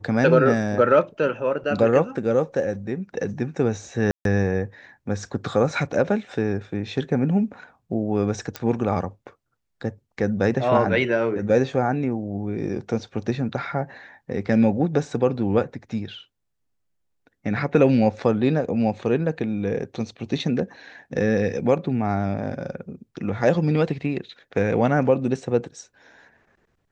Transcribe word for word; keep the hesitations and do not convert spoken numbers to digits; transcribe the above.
انت كمان جر- آه، جربت الحوار ده قبل جربت كده؟ جربت قدمت قدمت بس آه، بس كنت خلاص هتقبل في في شركة منهم، وبس كانت في برج العرب. كانت كانت بعيدة شوية اه، عني. بعيدة كانت قوي. بعيدة شوية عني، والترانسبورتيشن بتاعها آه، كان موجود، بس برضو الوقت كتير. يعني حتى لو موفر لنا موفرين لك الترانسبورتيشن ده، آه، برضو مع اللي هياخد مني وقت كتير، ف... وانا برضو لسه بدرس.